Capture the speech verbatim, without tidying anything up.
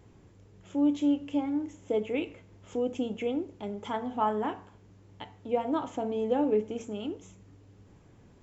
Foo Chee Keng Cedric Foo Tee Jun and Tan Hwa Luck you are not familiar with these names